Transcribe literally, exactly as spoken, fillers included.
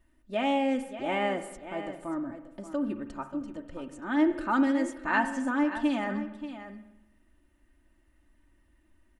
Yes, yes, yes, cried the farmer, as though he were talking to the pigs. I'm coming as fast as I can.